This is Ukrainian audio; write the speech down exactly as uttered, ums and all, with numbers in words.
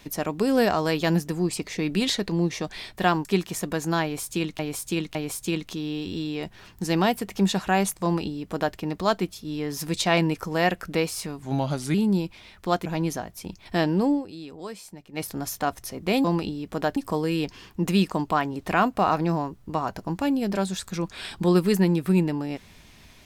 це робили, але я не здивуюся, якщо і більше, тому що Трамп скільки себе знає, стільки, стільки, стільки і займається таким шахрайством, і податки не платить, і звичайний клерк десь в магазині платить організації. Ну і ось на кінець настав цей день, і податки, коли дві компанії Трампа, а в нього багато компаній, одразу ж скажу, були визнані винними